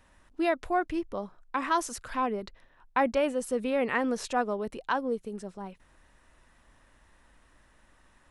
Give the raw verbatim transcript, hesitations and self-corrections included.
We are poor people. Our house is crowded. Our days a severe and endless struggle with the ugly things of life.